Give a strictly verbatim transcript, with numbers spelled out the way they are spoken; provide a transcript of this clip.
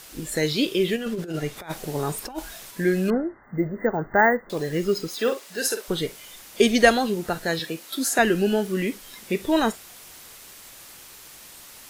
il s'agit, et je ne vous donnerai pas pour l'instant, le nom des différentes pages sur les réseaux sociaux de ce projet. Évidemment, je vous partagerai tout ça le moment voulu, mais pour l'instant,